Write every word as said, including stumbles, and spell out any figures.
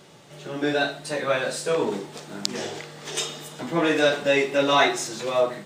Do you want to move that, take away that stool? Um, yeah. And probably the, the, the lights as well.